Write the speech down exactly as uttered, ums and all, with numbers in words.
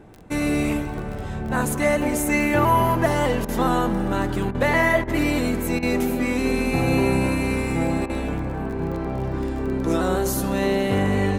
Parce qu'elle c'est une belle femme, avec une belle petite fille. Prends soin